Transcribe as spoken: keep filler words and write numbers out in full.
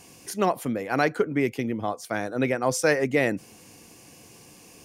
It's not for me, and I couldn't be a Kingdom Hearts fan. And again, I'll say it again.